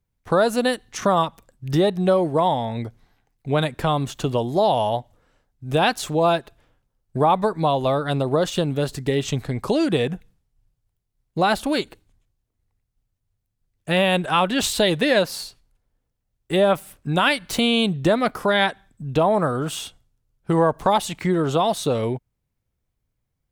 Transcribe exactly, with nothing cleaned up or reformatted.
President Trump did no wrong when it comes to the law. That's what Robert Mueller and the Russia investigation concluded last week. And I'll just say this. If nineteen Democrat donors, who are prosecutors also,